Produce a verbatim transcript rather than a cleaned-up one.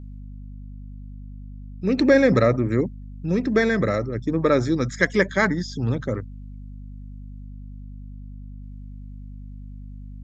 Muito bem lembrado, viu? Muito bem lembrado. Aqui no Brasil, né? Diz que aquilo é caríssimo, né, cara?